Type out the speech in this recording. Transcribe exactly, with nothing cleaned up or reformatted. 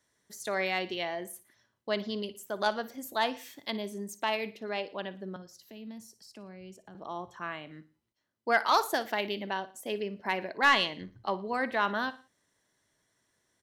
story ideas when he meets the love of his life and is inspired to write one of the most famous stories of all time. We're also fighting about Saving Private Ryan, a war drama